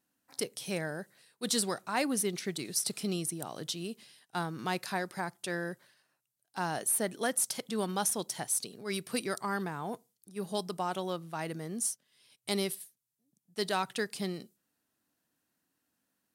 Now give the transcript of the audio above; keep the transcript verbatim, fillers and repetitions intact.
care, which is where I was introduced to kinesiology. Um, my chiropractor uh, said, let's t- do a muscle testing where you put your arm out, you hold the bottle of vitamins, and if the doctor can